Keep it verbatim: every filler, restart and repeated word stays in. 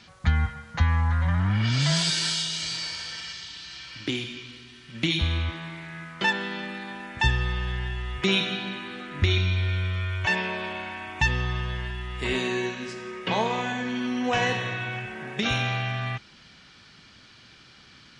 Beep, beep. Beep, beep. His horn went beep.